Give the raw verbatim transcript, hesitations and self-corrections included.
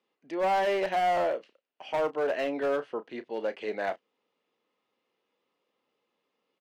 do I have harbored anger for people that came after?